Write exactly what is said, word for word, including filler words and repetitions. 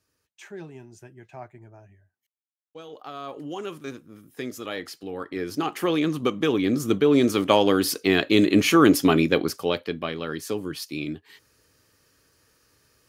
trillions that you're talking about here? Well, uh, one of the things that I explore is not trillions, but billions, the billions of dollars in insurance money that was collected by Larry Silverstein.